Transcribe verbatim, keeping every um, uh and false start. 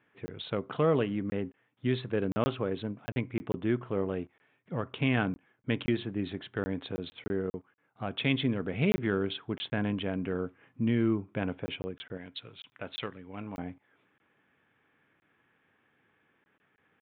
to. So clearly you made use of it in those ways, and I think people do clearly or can make use of these experiences through uh, changing their behaviors, which then engender new beneficial experiences. That's certainly one way.